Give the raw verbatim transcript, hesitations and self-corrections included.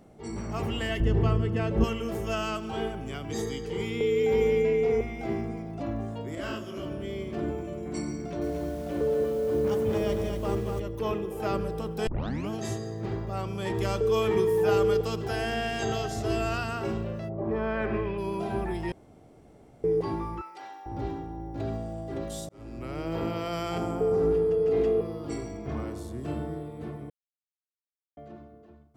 Αυλαία και πάμε και ακολουθάμε μια μυστική διαδρομή. Αυλαία και πάμε και ακολουθάμε το τέλος. Πάμε και ακολουθάμε το τέλος σαν καινούργια.